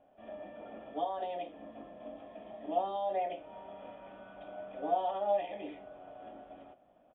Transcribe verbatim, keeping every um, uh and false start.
Come on, Amy. Come on, Amy. Come on, Amy.